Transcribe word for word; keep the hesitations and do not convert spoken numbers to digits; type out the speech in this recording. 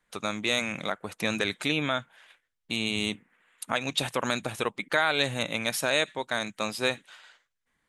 también la cuestión del clima y hay muchas tormentas tropicales en, en esa época, entonces